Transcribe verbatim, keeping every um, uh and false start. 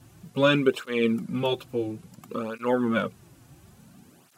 blend between multiple uh, normal map